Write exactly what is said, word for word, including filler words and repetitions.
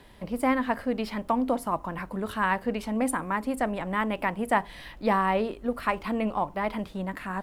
อย่างที่แจ้งนะคะคือดิฉันต้องตรวจสอบก่อนค่ะคุณลูกค้าคือดิฉันไม่สามารถที่จะมีอำนาจในการที่จะย้ายลูกค้าอีกท่านหนึ่งออกได้ทันทีนะคะ